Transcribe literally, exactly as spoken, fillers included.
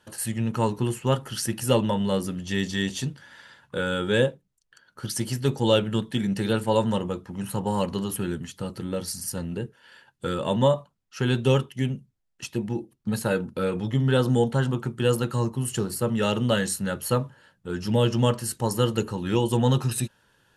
Ertesi günün kalkulus var. kırk sekiz almam lazım C C için. Ee, ve kırk sekiz de kolay bir not değil. İntegral falan var. Bak bugün sabah Arda da söylemişti. Hatırlarsın sen de. Ee, ama şöyle dört gün işte bu mesela e, bugün biraz montaj bakıp biraz da kalkulus çalışsam yarın da aynısını yapsam e, cuma cumartesi pazarı da kalıyor. O zamana kırk sekiz